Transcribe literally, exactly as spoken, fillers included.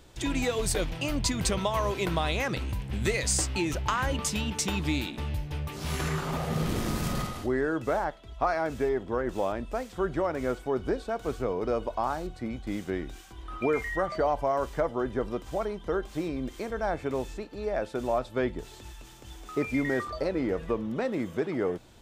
Studios of Into Tomorrow in Miami, this is I T T V. We're back. Hi, I'm Dave Graveline. Thanks for joining us for this episode of I T T V. We're fresh off our coverage of the twenty thirteen International C E S in Las Vegas. If you missed any of the many videos